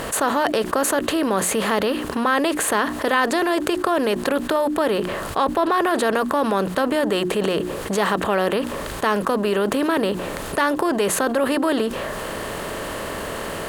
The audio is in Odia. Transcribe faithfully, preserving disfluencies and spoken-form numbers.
ଶହ ଏକଷଠି ମସିହାରେ ମାନେକ୍‌ଶା ରାଜନୈତିକ ନେତୃତ୍ୱ ଉପରେ ଅପମାନଜନକ ମନ୍ତବ୍ୟ ଦେଇଥିଲେ, ଯାହାଫଳରେ ତାଙ୍କ ବିରୋଧୀମାନେ ତାଙ୍କୁ ଦେଶଦ୍ରୋହୀ ବୋଲି